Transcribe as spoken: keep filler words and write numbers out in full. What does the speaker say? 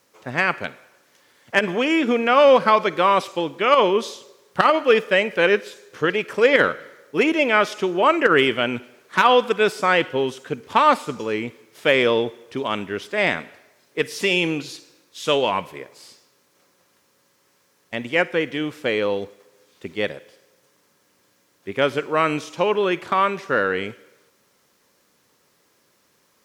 to happen. And we who know how the gospel goes probably think that it's pretty clear, leading us to wonder even how the disciples could possibly fail to understand. It seems so obvious. And yet they do fail to get it, because it runs totally contrary